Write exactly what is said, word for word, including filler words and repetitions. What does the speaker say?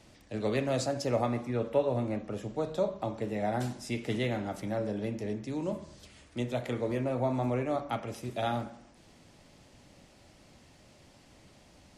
El gobierno de Sánchez los ha metido todos en el presupuesto, aunque llegarán, si es que llegan a final del veinte veintiuno, mientras que el gobierno de Juanma Moreno ha, ha